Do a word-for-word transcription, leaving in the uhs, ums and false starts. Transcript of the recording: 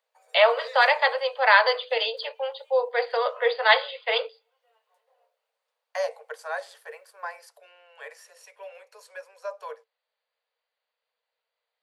É uma história cada temporada diferente, com, tipo, perso- personagens diferentes? É, com personagens diferentes, mas com eles reciclam muito os mesmos atores.